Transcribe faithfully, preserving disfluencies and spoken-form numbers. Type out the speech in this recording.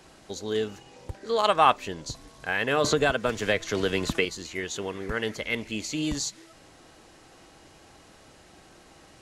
live. There's a lot of options. Uh, and I also got a bunch of extra living spaces here, so when we run into N P Cs,